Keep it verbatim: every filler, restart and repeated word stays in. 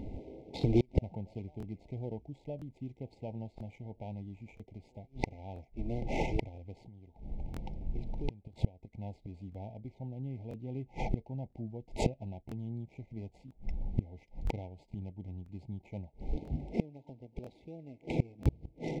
V na konci liturgického roku slaví církev slavnost našeho Pána Ježíše Krista, krále, krále vesmíru. Tento svátek nás vyzývá, abychom na něj hleděli jako na původce a naplnění všech věcí. Jehož království nebude nikdy zničeno.